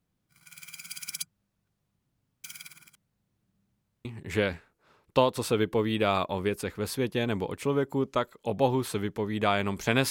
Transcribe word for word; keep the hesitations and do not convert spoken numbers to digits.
Že to, co se vypovídá o věcech ve světě nebo o člověku, tak o Bohu se vypovídá jenom přeneseně.